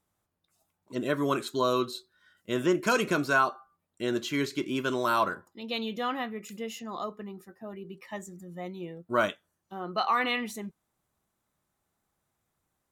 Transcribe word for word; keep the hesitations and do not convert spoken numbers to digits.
and everyone explodes. And then Cody comes out, and the cheers get even louder. And again, you don't have your traditional opening for Cody because of the venue. Right. Um, but Arn Anderson